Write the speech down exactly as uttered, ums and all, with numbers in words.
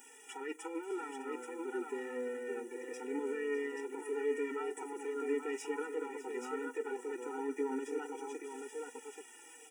Estamos desde, desde que salimos del confinamiento y demás, estamos teniendo dieta y sierra, pero efectivamente parece que estos últimos meses las cosas